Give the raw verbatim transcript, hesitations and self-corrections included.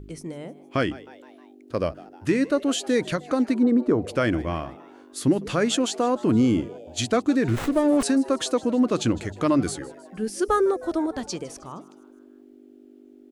ですね。はい。ただデータとして客観的に見ておきたいのが、その対処した後に自宅で留守番を選択した子どもたちの結果なんですよ。留守番の子どもたちですか？